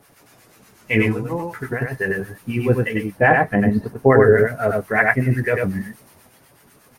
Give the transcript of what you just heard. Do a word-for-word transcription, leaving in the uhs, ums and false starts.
A liberal progressive, he was a backbench supporter of Bracken's government.